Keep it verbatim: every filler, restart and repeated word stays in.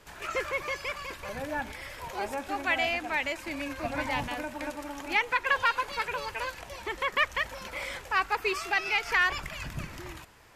उसको बड़े बड़े स्विमिंग पूल में जाना। यान पकड़ो पापा, पकड़ो पकड़ो पापा फिश बन गए, शार्क।